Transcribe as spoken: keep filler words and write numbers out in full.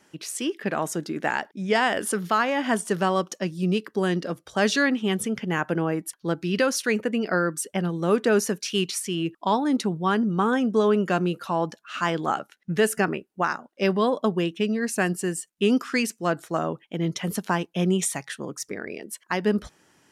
H C could also do that. Yes, Vaya has developed a unique blend of pleasure-enhancing cannabinoids, libido-strengthening herbs, and a low dose of T H C all into one mind-blowing gummy called High Love. This gummy, wow, it will awaken your senses, increase blood flow, and intensify any sexual experience. I've been